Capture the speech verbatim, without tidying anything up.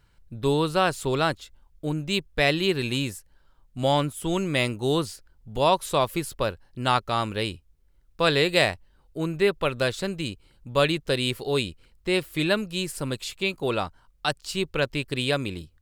दो ज्हार सोलां च उं'दी पैह्‌ली release monsoon mangoes box office पर नाकाम रेही, भले गै उं'दे प्रदर्शन दी बड़ी तरीफ होई ते फिल्म गी समीक्षकें कोला अच्छी प्रतिक्रिया मिली।